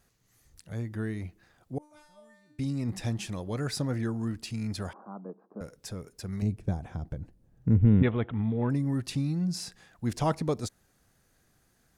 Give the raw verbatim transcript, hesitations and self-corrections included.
I agree. What, being intentional, what are some of your routines or habits to, to, to make that happen? Mm-hmm. You have like morning routines. We've talked about this